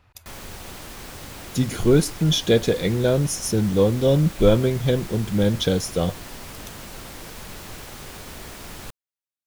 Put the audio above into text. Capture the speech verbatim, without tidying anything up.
Die größten Städte Englands sind London, Birmingham und Manchester.